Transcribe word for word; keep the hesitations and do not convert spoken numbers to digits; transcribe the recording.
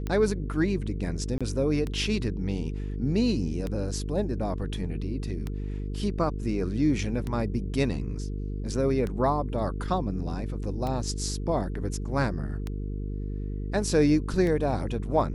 I was aggrieved against him as though he had cheated me, me of a splendid opportunity to keep up the illusion of my beginnings, as though he had robbed our common life of the last spark of its glamour. And so you cleared out at once,